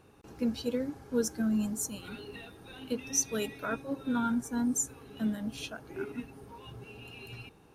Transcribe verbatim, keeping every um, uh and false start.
The computer was going insane. It displayed garbled nonsense and then shut down.